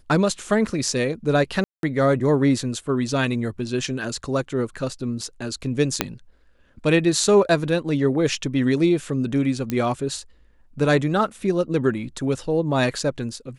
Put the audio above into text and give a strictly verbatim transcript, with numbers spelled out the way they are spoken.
I must frankly say that I cannot regard your reasons for resigning your position as Collector of Customs as convincing, but it is so evidently your wish to be relieved from the duties of the office that I do not feel at liberty to withhold my acceptance of